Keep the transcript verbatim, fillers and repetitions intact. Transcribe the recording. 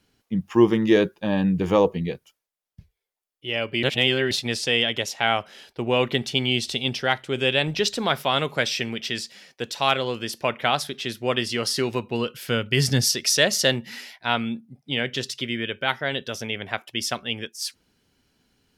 improving it and developing it. Yeah, it'll be interesting to see, I guess, how the world continues to interact with it. And just to my final question, which is the title of this podcast, which is what is your silver bullet for business success? And, um, you know, just to give you a bit of background, it doesn't even have to be something that's